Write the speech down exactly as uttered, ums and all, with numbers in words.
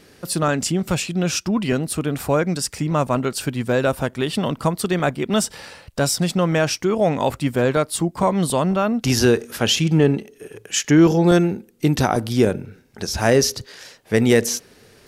nationalen Team verschiedene Studien zu den Folgen des Klimawandels für die Wälder verglichen und kommt zu dem Ergebnis, dass nicht nur mehr Störungen auf die Wälder zukommen, sondern diese verschiedenen Störungen interagieren. Das heißt, wenn jetzt